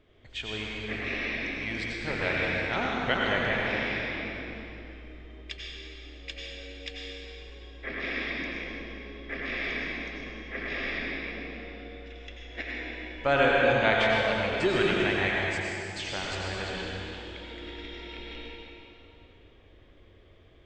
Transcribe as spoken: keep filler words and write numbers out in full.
Actually used Pterodactyl. Ah, Pterodactyl. But it won't actually let me do anything, I guess. It's transferred, isn't it?